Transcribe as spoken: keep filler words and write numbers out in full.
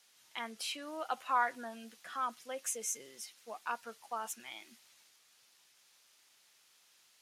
and two apartment complexes for upperclassmen.